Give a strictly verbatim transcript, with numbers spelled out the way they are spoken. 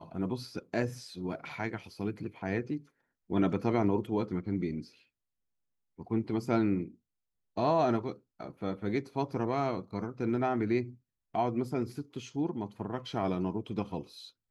انا بص، اسوأ حاجه حصلت لي في حياتي وانا بتابع ناروتو وقت ما كان بينزل. فكنت مثلا، اه انا كنت ف- فجيت فتره بقى قررت ان انا اعمل ايه، اقعد مثلا ست شهور ما اتفرجش على ناروتو ده خالص.